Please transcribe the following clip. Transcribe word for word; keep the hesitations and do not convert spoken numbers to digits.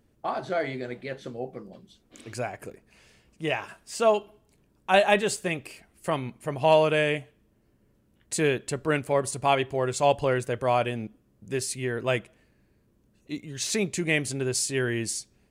odds are you're going to get some open ones. Exactly. Yeah. So I, I just think from from Holiday to to Bryn Forbes to Bobby Portis, all players they brought in this year, like you're seeing two games into this series,